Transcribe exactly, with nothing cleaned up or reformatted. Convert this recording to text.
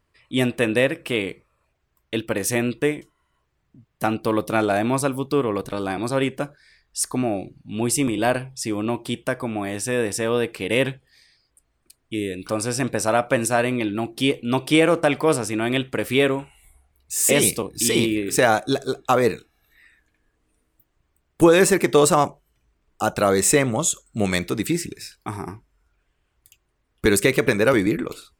y entender que el presente, tanto lo traslademos al futuro, lo traslademos ahorita, es como muy similar si uno quita como ese deseo de querer y entonces empezar a pensar en el no, qui- no quiero tal cosa, sino en el prefiero sí, esto. Sí, y... o sea, la, la, a ver, puede ser que todos a, atravesemos momentos difíciles. Ajá. Pero es que hay que aprender a vivirlos.